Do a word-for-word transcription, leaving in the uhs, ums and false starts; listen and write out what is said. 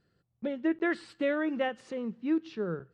I mean, they're staring that same future.